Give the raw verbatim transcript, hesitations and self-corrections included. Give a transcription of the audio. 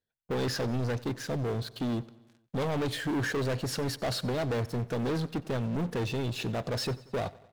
conheço alguns aqui que são bons, que normalmente os shows aqui são espaços bem abertos, então mesmo que tenha muita gente, dá para circular.